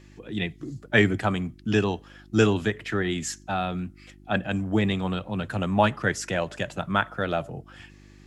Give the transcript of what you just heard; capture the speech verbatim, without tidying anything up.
you know, overcoming little little victories um, and, and winning on a on a kind of micro scale to get to that macro level.